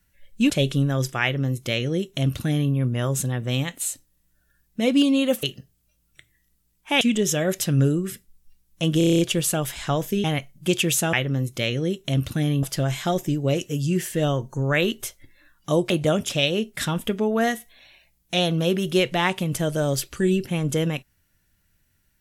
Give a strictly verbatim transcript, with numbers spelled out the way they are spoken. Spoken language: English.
You taking those vitamins daily and planning your meals in advance? Maybe you need a feed. Hey, you deserve to move and get yourself healthy and get yourself vitamins daily and planning to a healthy weight that you feel great, okay, don't okay, comfortable with, and maybe get back into those pre-pandemic